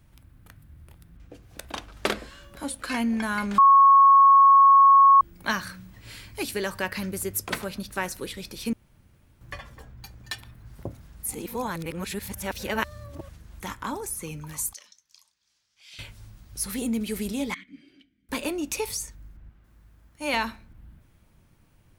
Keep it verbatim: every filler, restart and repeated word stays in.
Hast keinen Namen. Ach, ich will auch gar keinen Besitz, bevor ich nicht weiß, wo ich richtig hin... da aussehen müsste. So wie in dem Juwelierladen. Bei Andy Tiffs. Ja.